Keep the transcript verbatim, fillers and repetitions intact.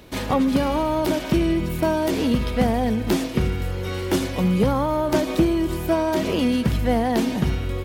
Om jag var Gud för ikväll, om jag var Gud för ikväll.